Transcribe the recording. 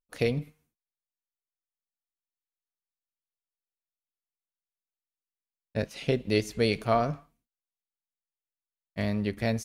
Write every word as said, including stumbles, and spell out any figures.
Okay. Let's hit this vehicle. And you can